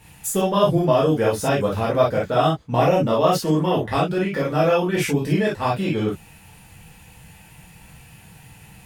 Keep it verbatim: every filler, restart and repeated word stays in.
વાસ્તવમાં હું મારો વ્યવસાય વધારવા કરતાં મારા નવા સ્ટોરમાં ઉઠાંતરી કરનારાઓને શોધીને થાકી ગયો.